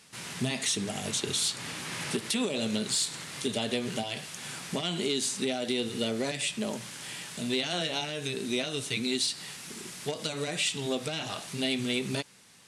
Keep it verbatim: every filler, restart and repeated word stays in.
maximizers. The two elements that I don't like, one is the idea that they're rational, and the other, the other thing is what they're rational about, namely